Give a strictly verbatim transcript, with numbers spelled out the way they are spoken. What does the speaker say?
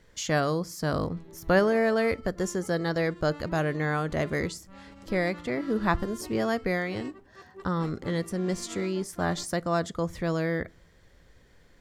show, so spoiler alert, but this is another book about a neurodiverse character who happens to be a librarian, um, and it's a mystery slash psychological thriller